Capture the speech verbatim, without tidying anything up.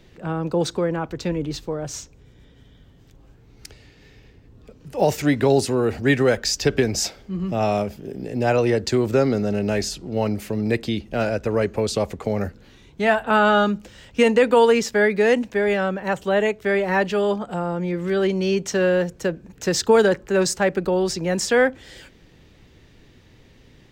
um, goal-scoring opportunities for us. All three goals were redirects, tip-ins. Mm-hmm. Uh, Natalie had two of them, and then a nice one from Nikki uh, at the right post off a corner. Yeah, um, again, their goalie's very good, very um, athletic, very agile. Um, you really need to to to score the, those type of goals against her.